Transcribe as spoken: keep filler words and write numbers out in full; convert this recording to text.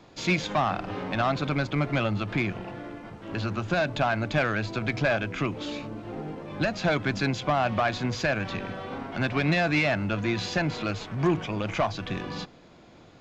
cease fire in answer to Mister Macmillan's appeal. This is the third time the terrorists have declared a truce. Let's hope it's inspired by sincerity and that we're near the end of these senseless, brutal atrocities.